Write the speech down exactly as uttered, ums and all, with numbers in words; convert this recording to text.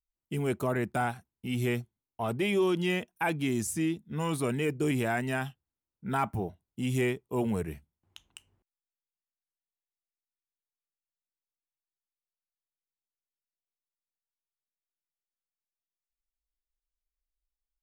inwekọrịta ihe. Ọ dịghị onye a ga-esi n'ụzọ na-edoghị anya napụ ihe o nwere.